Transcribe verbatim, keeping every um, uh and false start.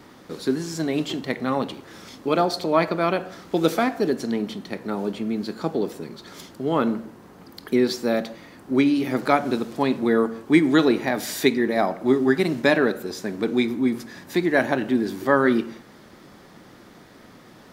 So this is an ancient technology. What else to like about it? Well, the fact that it's an ancient technology means a couple of things. One is that we have gotten to the point where we really have figured out, we're, we're getting better at this thing, but we, we've figured out how to do this very